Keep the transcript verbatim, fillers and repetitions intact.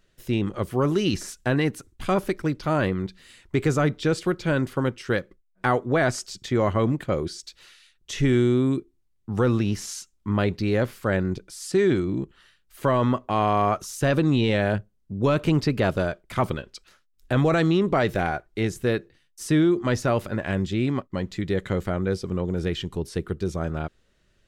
theme of release. And it's perfectly timed because I just returned from a trip out west to your home coast to release my dear friend Sue from our seven-year working together covenant. And what I mean by that is that Sue, myself, and Angie, my two dear co-founders of an organization called Sacred Design Lab,